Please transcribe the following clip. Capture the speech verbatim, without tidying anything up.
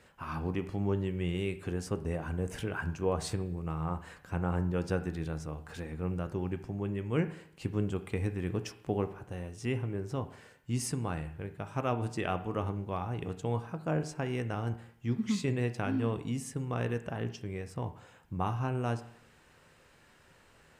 아, 우리 부모님이 그래서 내 아내들을 안 좋아하시는구나. 가난한 여자들이라서. 그래, 그럼 나도 우리 부모님을 기분 좋게 해드리고 축복을 받아야지 하면서 이스마엘, 그러니까 할아버지 아브라함과 여종 하갈 사이에 낳은 육신의 자녀 이스마엘의 딸 중에서 마할라